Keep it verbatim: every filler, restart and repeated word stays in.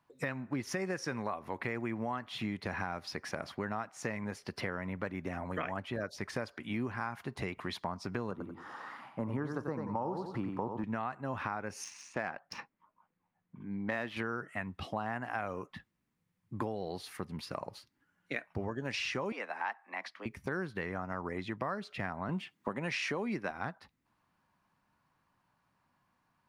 And we say this in love, okay? We want you to have success. We're not saying this to tear anybody down. We right. want you to have success, but you have to take responsibility. And here's, here's the, the thing. thing. Most people do not know how to set, measure, and plan out goals for themselves. Yeah. But we're going to show you that next week, Thursday, on our Raise Your Bars Challenge. We're going to show you that.